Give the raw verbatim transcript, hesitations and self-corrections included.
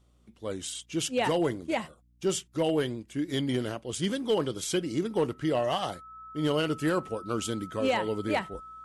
place, just yeah. going there. Yeah. Just going to Indianapolis, even going to the city, even going to P R I. I mean, you land at the airport and there's IndyCars yeah. all over the yeah. airport.